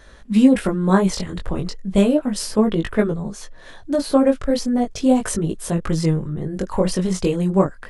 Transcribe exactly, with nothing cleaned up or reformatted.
Viewed from my standpoint, they are sordid criminals, the sort of person that T X meets, I presume, in the course of his daily work.